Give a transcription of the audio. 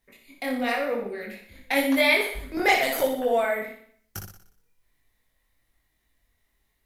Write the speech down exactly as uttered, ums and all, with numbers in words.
and lateral ward, and then medical ward.